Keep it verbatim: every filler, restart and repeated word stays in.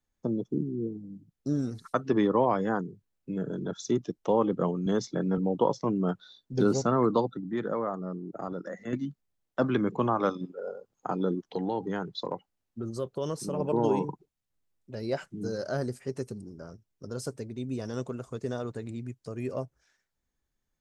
إن في امم. حد بيراعي يعني ن- نفسية الطالب أو الناس، لأن الموضوع أصلا ما بالظبط. الثانوي ضغط كبير قوي على ال- على الأهالي قبل ما يكون على ال- على الطلاب يعني بصراحة. بالظبط، وانا الصراحه برضو ايه، الموضوع ريحت مم. اهلي في حته المدرسه التجريبي. يعني انا كل اخواتي نقلوا تجريبي بطريقه